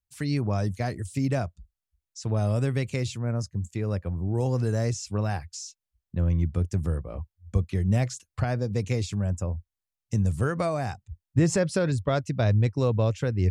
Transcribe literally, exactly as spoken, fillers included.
for you while you've got your feet up. So while other vacation rentals can feel like a roll of the dice, relax, knowing you booked a Vrbo. Book your next private vacation rental in the Vrbo app. This episode is brought to you by Michelob Ultra, the